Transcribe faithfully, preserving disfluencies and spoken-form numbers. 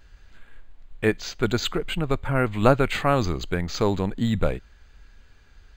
It's the description of a pair of leather trousers being sold on eBay.